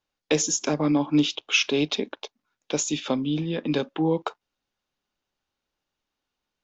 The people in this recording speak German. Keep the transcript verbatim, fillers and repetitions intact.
Es ist aber noch nicht bestätigt, dass die Familie in der Burg